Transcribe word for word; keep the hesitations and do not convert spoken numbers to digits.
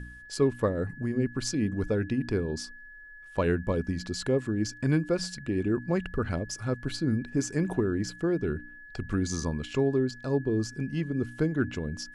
So far, we may proceed with our details. Fired by these discoveries, an investigator might perhaps have pursued his inquiries further, to bruises on the shoulders, elbows, and even the finger joints